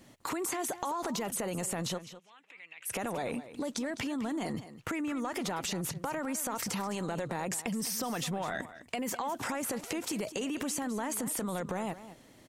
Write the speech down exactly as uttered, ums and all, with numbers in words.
Quince has all the jet-setting essentials getaway, like European linen, premium luggage options, buttery soft Italian leather bags, and so much more. And is all priced at fifty to eighty percent less than similar brands.